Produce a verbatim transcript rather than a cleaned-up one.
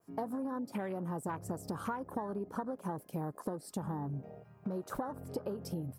Every Ontarian has access to high-quality public health care close to home. May twelfth to eighteenth,